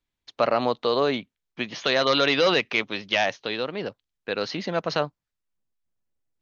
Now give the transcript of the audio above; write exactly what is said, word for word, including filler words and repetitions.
desparramo todo y pues, estoy adolorido de que pues ya estoy dormido. Pero sí, se me ha pasado.